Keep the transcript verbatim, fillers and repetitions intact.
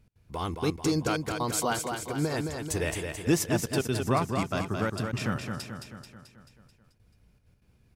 LinkedIn.com slash recommend today. This episode is brought to you by Progressive Insurance.